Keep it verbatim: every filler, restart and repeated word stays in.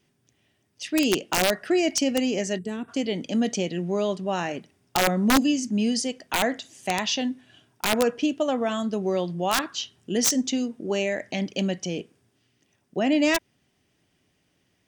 Three, our creativity is adopted and imitated worldwide. Our movies, music, art, fashion are what people around the world watch, listen to, wear, and imitate. When in Africa,